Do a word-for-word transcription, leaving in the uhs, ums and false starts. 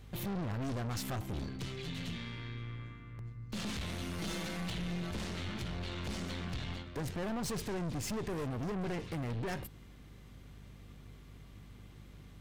Hacen la vida más fácil. Te esperamos este veintisiete de noviembre en el Black